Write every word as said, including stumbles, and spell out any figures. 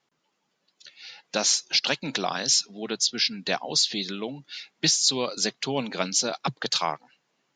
Das Streckengleis wurde zwischen der Ausfädelung bis zur Sektorengrenze abgetragen.